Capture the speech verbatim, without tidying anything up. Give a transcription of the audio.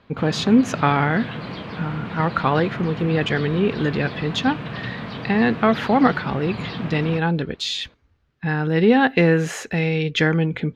Questions are uh, our colleague from Wikimedia Germany, Lydia Pincher, and our former colleague, Danny Randowitsch. Uh, Lydia is a German composer